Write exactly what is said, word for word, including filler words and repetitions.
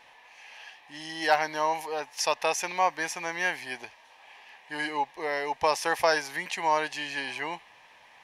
E a reunião só está sendo uma bênção na minha vida. E o, o, o pastor faz vinte e uma horas de jejum.